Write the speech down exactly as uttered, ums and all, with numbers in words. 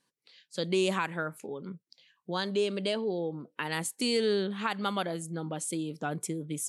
So they had her phone. One day, me dey home, and I still had my mother's number saved until this